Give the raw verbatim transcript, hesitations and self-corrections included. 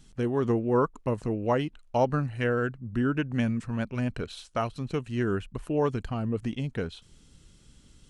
They were the work of the white, auburn-haired, bearded men from Atlantis, thousands of years before the time of the Incas.